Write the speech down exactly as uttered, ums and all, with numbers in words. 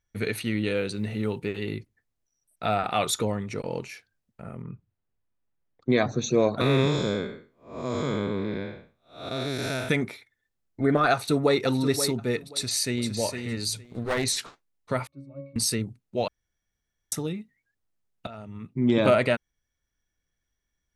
a few years, and he'll be uh, outscoring George. Um, yeah, for sure. I think we might have to wait a little bit to see what his racecraft is like and see what. Um, yeah. But again.